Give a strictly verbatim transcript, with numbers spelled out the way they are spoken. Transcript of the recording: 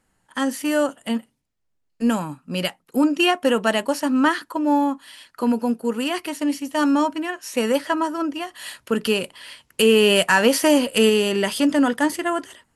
Han sido, en- no, mira, un día, pero para cosas más como, como concurridas que se necesitan más opinión, se deja más de un día porque eh, a veces eh, la gente no alcanza a ir a votar.